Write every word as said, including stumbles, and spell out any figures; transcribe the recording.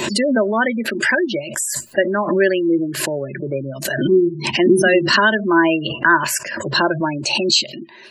doing a lot of different projects, but not really moving forward with any of them. And so part of my ask, or part of my intention,